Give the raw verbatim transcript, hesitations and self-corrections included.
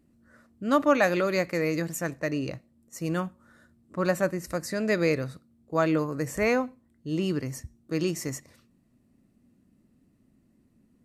no por la gloria que de ellos resaltaría, sino por la satisfacción de veros, cual los deseo, libres, felices,